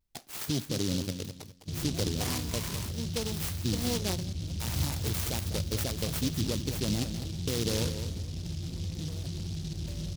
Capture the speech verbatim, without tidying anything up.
Súper bien, súper bien. Sí. Ajá, exacto, exacto. Sí, igual que suena, pero